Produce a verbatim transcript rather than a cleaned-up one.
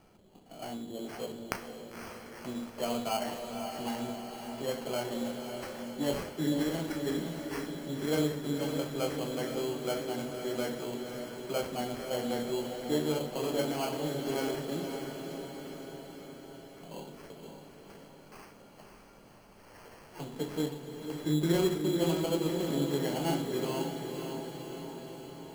integral का मतलब है ना,